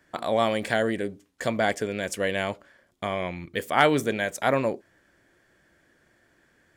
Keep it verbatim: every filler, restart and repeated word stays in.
allowing Kyrie to come back to the Nets right now. Um, if I was the Nets, I don't know.